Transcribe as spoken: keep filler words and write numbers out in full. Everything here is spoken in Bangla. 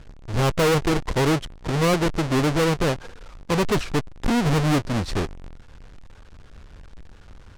যাতায়াতের খরচ ক্রমাগত বেড়ে যাওয়াটা আমাকে সত্যিই ভাবিয়ে তুলছে।